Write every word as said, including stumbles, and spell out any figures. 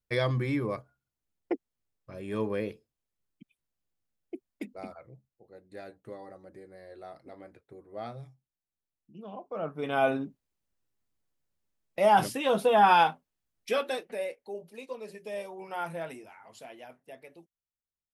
Pegan viva, para yo ver. Claro, porque ya tú ahora me tienes la, la mente turbada. No, pero al final es Pero, así, o sea, yo te, te cumplí con decirte una realidad, o sea, ya, ya que tú